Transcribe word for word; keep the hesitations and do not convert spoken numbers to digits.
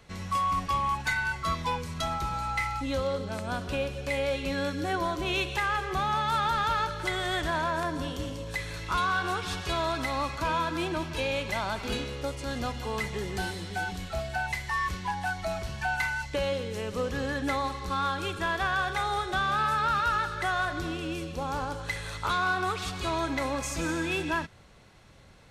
夜が明け夢を見た枕にあの人の髪の毛が一つ残る。テーブルの灰皿の中にはあの人の吸い殻